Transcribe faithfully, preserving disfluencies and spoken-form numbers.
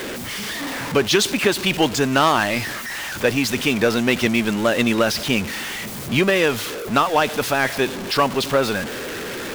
But just because people deny that he's the king doesn't make him even le- any less king. You may have not liked the fact that Trump was president.